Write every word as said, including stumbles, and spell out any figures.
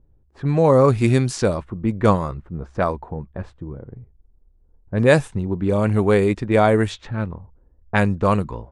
Tomorrow he himself would be gone from the Salcombe estuary, and Ethne would be on her way to the Irish Channel and Donegal.